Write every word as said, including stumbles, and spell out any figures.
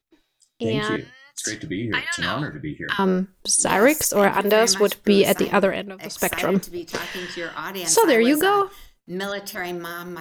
Thank and you. It's great to be here. It's an know. honor to be here. Um, Cyrix yes, or Anders would be at the other end of the spectrum. To be talking to your audience. So there you go. Military mom.